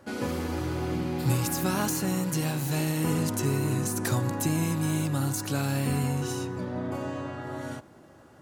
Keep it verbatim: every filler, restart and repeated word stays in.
Nichts, was in der Welt ist, kommt dem jemals gleich.